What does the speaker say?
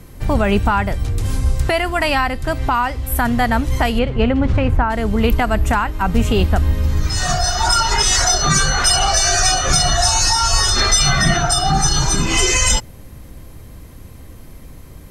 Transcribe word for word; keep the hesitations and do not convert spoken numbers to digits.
வழிபாடு. பெருவுடையாருக்கு பால், சந்தனம், தயிர், எலுமிச்சை சாறு உள்ளிட்டவற்றால் அபிஷேகம்.